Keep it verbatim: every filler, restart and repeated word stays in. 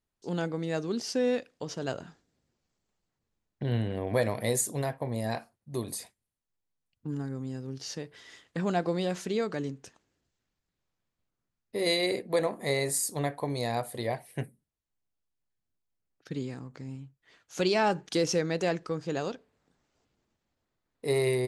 ¿Una comida dulce o salada? Mm, bueno, es una comida dulce. Una comida dulce. ¿Es una comida fría o caliente? Eh, bueno, es una comida fría. Fría, ok. ¿Fría que se mete al congelador?